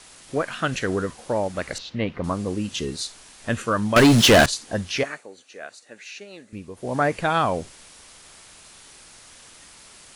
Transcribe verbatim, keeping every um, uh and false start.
What hunter would have crawled like a snake among the leeches, and for a muddy jest, a jackal's jest, have shamed me before my cow?